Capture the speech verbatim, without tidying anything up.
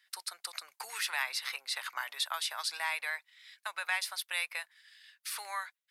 tot een, tot een koerswijziging, zeg maar. Dus als je als leider, nou bij wijze van spreken, voor